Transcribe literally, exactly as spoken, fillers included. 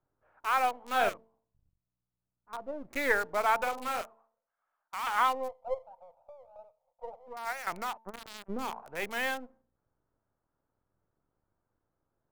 I don't know. I do care, but I don't know. I, I want people to see me for who I am, not for who I'm not. Amen?